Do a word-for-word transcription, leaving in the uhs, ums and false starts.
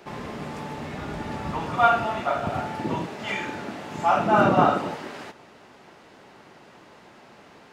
ろくばん乗り場から特急サンダーバード